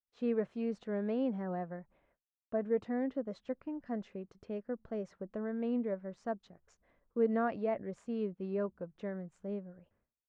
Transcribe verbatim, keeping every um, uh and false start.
She refused to remain, however, but returned to the stricken country to take her place with the remainder of her subjects who had not yet received the yoke of German slavery.